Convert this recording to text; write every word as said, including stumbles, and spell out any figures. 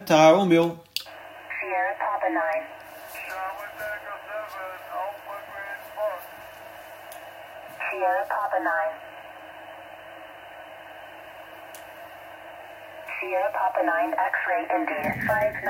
Tá, o meu. Sierra Papa nine. Sierra Papa nine. Sierra Papa nine, X-ray India five.